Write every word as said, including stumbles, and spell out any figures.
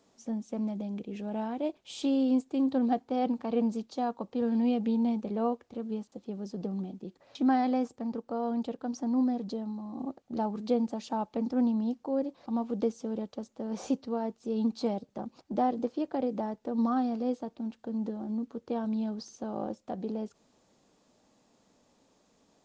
sunt semne de îngrijorare și instinctul matern care îmi zicea copilul nu e bine deloc, trebuie să fie văzut de un medic. Și mai ales pentru că încercăm să nu mergem la urgență așa pentru nimicuri, am avut deseori această situație incertă. Dar de fiecare dată, mai ales atunci când nu puteam eu să stabilesc